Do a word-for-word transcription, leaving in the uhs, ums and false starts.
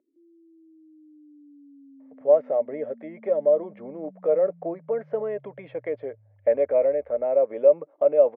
અફવા સાંભળી હતી કે અમારું જૂનું ઉપકરણ કોઈ પણ સમયે તૂટી શકે છે. એને કારણે થનારા વિલંબ અને